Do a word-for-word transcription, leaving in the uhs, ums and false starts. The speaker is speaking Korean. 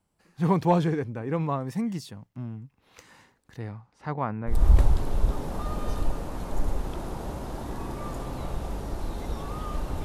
저건 도와줘야 된다 이런 마음이 생기죠. 음. 그래요. 사고 안 나게.